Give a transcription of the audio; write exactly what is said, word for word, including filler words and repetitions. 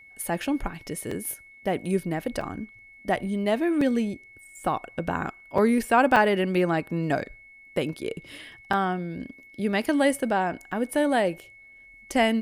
sexual practices that you've never done, that you never really thought about, or you thought about it and be like, no, thank you. Um, you make a list about, I would say like ten